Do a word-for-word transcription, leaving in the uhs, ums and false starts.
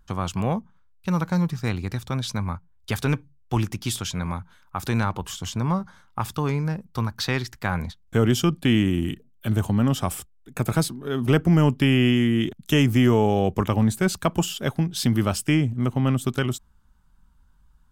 σεβασμό και να τα κάνει ό,τι θέλει, γιατί αυτό είναι σινεμά. Και αυτό είναι πολιτική στο σινεμά. Αυτό είναι άποψη στο σινεμά. Αυτό είναι το να ξέρεις τι κάνεις. Θεωρείς ότι ενδεχομένως αυτό. Καταρχάς, βλέπουμε ότι και οι δύο πρωταγωνιστές κάπως έχουν συμβιβαστεί ενδεχομένως στο τέλος.